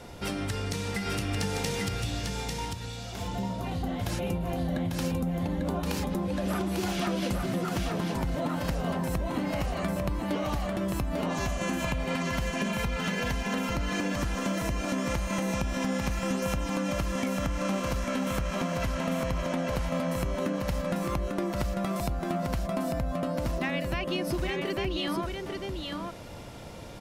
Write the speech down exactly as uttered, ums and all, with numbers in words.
La verdad que es súper entretenido.